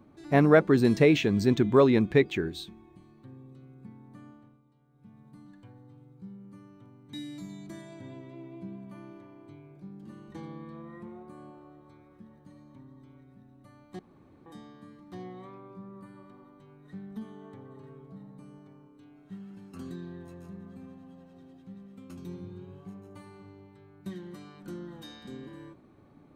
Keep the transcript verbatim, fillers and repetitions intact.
and representations into brilliant pictures.